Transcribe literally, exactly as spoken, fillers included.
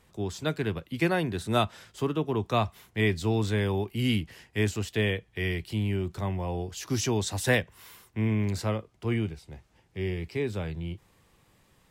こうしなければいけないんですが、それどころか、えー、増税を言い、えー、そして、えー、金融緩和を縮小させ、うんさというですね、えー、経済に